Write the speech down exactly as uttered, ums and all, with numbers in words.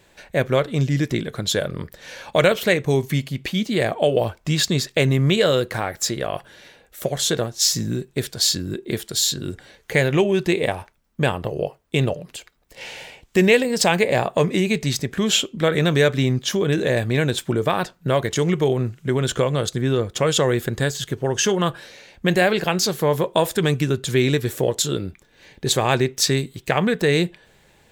er blot en lille del af koncernen. Og et opslag på Wikipedia over Disneys animerede karakterer fortsætter side efter side efter side. Kataloget, det er med andre ord enormt. Den nærliggende tanke er, om ikke Disney Plus blot ender med at blive en tur ned af mindernes boulevard, nok af Junglebogen, Løvernes Konge og Snehvide og Toy Story, fantastiske produktioner, men der er vel grænser for, hvor ofte man gider dvæle ved fortiden. Det svarer lidt til i gamle dage,